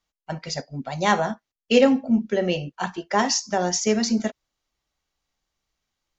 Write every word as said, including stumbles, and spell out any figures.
amb què s'acompanyava era un complement eficaç de les seves interpretacions.